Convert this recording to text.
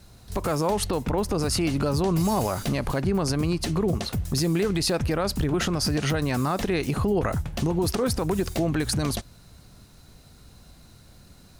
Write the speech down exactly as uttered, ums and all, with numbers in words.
Показал, что просто засеять газон мало, необходимо заменить грунт. В земле в десятки раз превышено содержание натрия и хлора. Благоустройство будет комплексным,